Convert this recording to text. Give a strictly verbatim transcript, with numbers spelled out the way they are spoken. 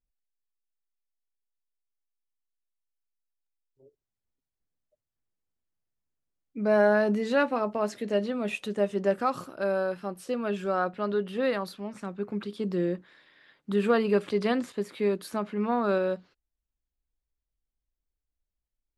Bah, déjà, par rapport à ce que tu as dit, moi, je suis tout à fait d'accord. Heu, enfin, tu sais, moi, je joue à plein d'autres jeux et en ce moment, c'est un peu compliqué de de jouer à League of Legends parce que tout simplement, heu